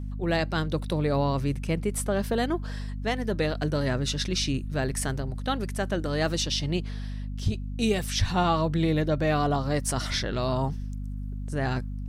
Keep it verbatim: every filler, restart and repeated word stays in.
אולי הפעם דוקטור ליאור רביד כן תצטרף אלינו, ונדבר על דריווש השלישי ואלכסנדר מוקדון, וקצת על דריווש השני, כי אי אפשר בלי לדבר על הרצח שלו. זה